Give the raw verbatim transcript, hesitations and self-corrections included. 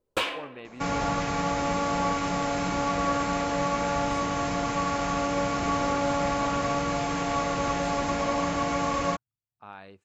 Or maybe. I